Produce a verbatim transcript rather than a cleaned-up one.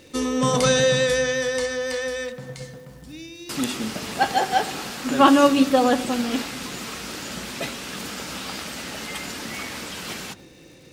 Dva nový telefony.